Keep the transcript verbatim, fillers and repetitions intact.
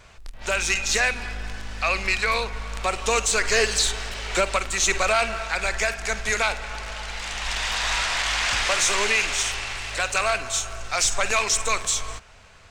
Desitgem el millor per tots aquells que participaran en aquest campionat. Barcelonins, catalans, espanyols tots.